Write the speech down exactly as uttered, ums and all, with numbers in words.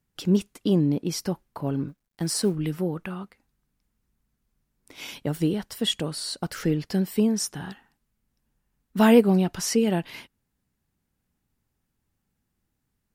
mitt inne i Stockholm en solig vårdag. Jag vet förstås att skylten finns där. Varje gång jag passerar